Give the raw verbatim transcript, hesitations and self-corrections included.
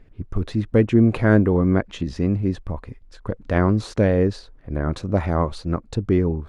He put his bedroom candle and matches in his pocket, crept downstairs and out of the house and up to Bill's.